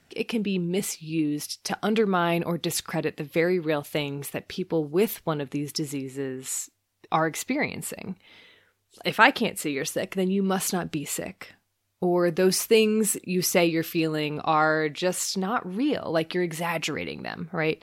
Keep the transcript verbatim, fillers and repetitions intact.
it can be misused to undermine or discredit the very real things that people with one of these diseases are experiencing. If I can't see you're sick, then you must not be sick. Or those things you say you're feeling are just not real, like you're exaggerating them, right?